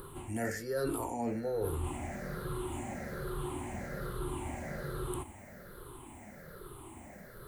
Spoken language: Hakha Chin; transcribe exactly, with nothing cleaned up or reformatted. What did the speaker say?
Na rian a awl maw?